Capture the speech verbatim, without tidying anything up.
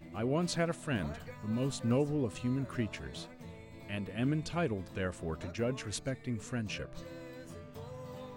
I once had a friend, the most noble of human creatures, and am entitled, therefore, to judge respecting friendship.